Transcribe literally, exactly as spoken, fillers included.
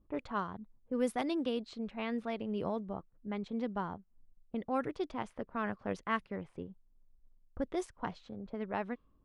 Doctor Todd, who was then engaged in translating the old book mentioned above, in order to test the chronicler's accuracy, put this question to the Reverend